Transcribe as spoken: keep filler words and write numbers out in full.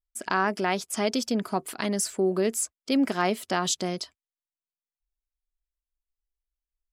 A gleichzeitig den Kopf eines Vogels, dem Greif, darstellt.